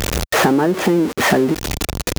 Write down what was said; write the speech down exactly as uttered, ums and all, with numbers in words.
zamaltzain zaldi